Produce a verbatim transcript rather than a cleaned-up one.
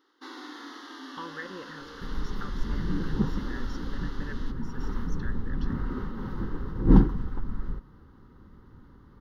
Already it has produced outstanding young singers who benefited from the system during their training.